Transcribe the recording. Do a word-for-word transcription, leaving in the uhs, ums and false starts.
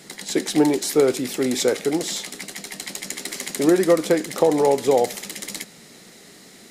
six minutes thirty-three seconds. You really got to take the conrods off